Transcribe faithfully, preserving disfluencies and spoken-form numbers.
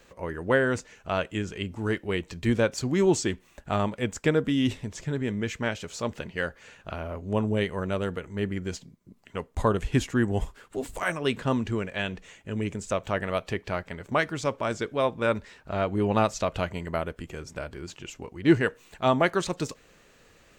all your wares uh, is a great way to do that. So we will see. Um, it's gonna be it's gonna be a mishmash of something here, uh, one way or another. But maybe this you know part of history will will finally come to an end, and we can stop talking about TikTok. And if Microsoft buys it, well, then uh, we will not stop talking about it, because that is just what we do here. Uh, Microsoft is